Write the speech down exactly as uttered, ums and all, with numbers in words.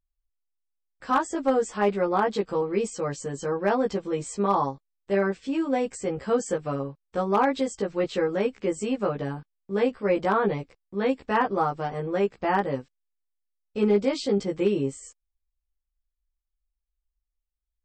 Kosovo's hydrological resources are relatively small. There are few lakes in Kosovo, the largest of which are Lake Gazivoda, Lake Radonic, Lake Batlava and Lake Batav. In addition to these,